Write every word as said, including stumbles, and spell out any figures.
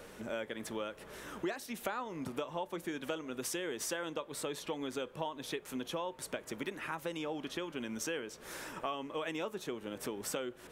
uh, getting to work. We actually found that halfway through the development of the series, Sarah and Duck was so strong as a partnership from the child perspective. We didn't have any older children in the series, um, or any other children at all. So